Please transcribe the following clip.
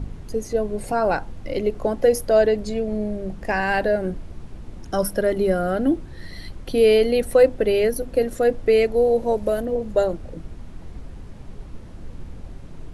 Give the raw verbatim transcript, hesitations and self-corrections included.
Não sei se já ouviu falar. Ele conta a história de um cara australiano que ele foi preso, que ele foi pego roubando o banco.